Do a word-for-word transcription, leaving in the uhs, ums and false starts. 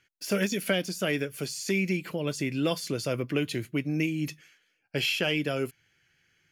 So is it fair to say that for C D quality lossless over Bluetooth, we'd need a shade over